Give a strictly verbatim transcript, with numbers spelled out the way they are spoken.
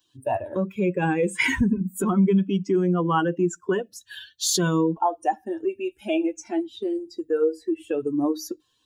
better. Okay, guys. So I'm going to be doing a lot of these clips. So I'll definitely be paying attention to those who show the most support.